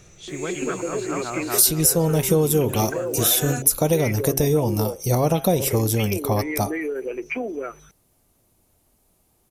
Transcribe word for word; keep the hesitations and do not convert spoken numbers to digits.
不思議そうな表情が一瞬疲れが抜けたような柔らかい表情に変わった。